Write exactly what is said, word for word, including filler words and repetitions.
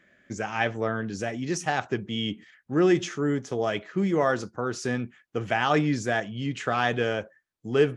that I've learned is that you just have to be really true to like who you are as a person, the values that you try to live